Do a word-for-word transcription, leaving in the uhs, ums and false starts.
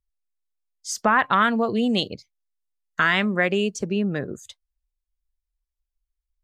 Spot on what we need. I'm ready to be moved.